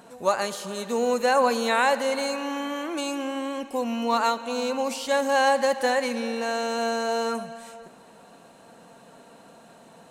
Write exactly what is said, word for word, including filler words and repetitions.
وأشهدوا ذوي عدل منكم وأقيموا الشهادة لله